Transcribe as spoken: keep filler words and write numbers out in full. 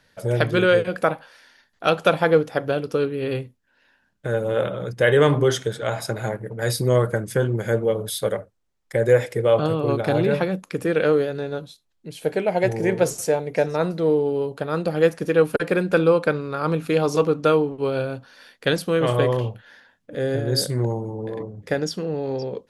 بتحب له ايه فهمت. اكتر؟ اكتر حاجة بتحبها له طيب هي ايه؟ آه تقريبا بوشكاش أحسن حاجة، بحس إن هو كان فيلم حلو أوي الصراحة، كضحك بقى اه، هو وككل كان ليه حاجة. حاجات كتير قوي يعني، انا مش مش فاكر له حاجات كتير، و... بس يعني كان عنده كان عنده حاجات كتير قوي. فاكر انت اللي هو كان عامل فيها ظابط ده، وكان اسمه ايه مش فاكر. آه كان آه اسمه كان اسمه